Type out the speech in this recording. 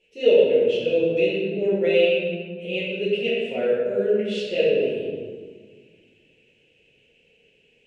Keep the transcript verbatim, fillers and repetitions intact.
Still there was no wind or rain, and the campfire burned steadily.